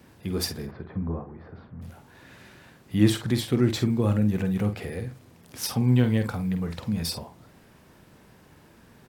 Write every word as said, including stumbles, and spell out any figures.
이것에 대해서 증거하고 있었습니다. 예수 그리스도를 증거하는 일은 이렇게 성령의 강림을 통해서